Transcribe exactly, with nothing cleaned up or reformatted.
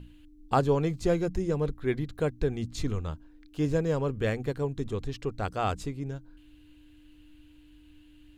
আজ অনেক জায়গাতেই আমার ক্রেডিট কার্ডটা নিচ্ছিল না। কে জানে আমার ব্যাঙ্ক অ্যাকাউন্টে যথেষ্ট টাকা আছে কিনা।